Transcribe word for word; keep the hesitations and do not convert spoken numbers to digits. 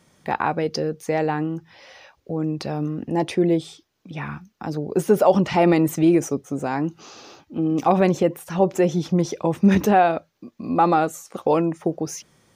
gearbeitet, sehr lang. Und ähm, natürlich, ja, also ist es auch ein Teil meines Weges sozusagen. Ähm, auch wenn ich jetzt hauptsächlich mich auf Mütter, Mamas, Frauen fokussiere.